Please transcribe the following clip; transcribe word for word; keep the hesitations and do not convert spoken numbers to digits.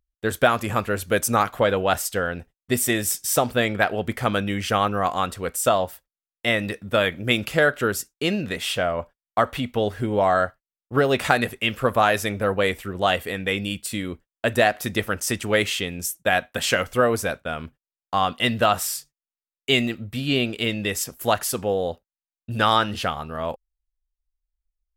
there's bounty hunters, but it's not quite a Western. This is something that will become a new genre onto itself. And the main characters in this show are people who are really kind of improvising their way through life, and they need to adapt to different situations that the show throws at them. Um, and thus, in being in this flexible non-genre,